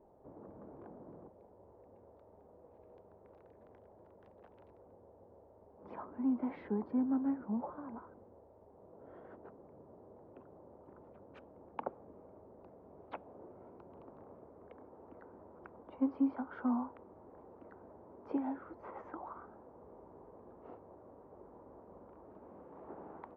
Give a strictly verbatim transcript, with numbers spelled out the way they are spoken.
巧克力在舌尖慢慢融化了。全情享受，竟然如此丝滑。